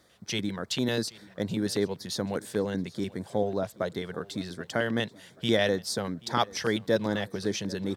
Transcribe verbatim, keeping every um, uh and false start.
J D Martinez, and he was able to somewhat fill in the gaping hole left by David Ortiz's retirement. He added some top trade deadline acquisitions in Nathan